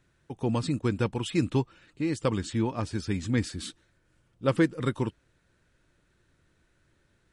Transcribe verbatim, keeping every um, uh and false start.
cero coma cincuenta por ciento que estableció hace seis meses. La Fed recortó